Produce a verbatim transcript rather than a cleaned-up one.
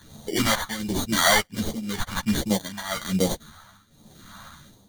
unerfreulichen Ereignisse möchte ich nicht noch einmal an das